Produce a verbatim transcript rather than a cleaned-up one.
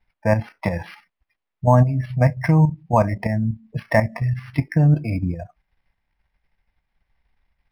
best guess. Bonny's Metropolitan Statistical Area.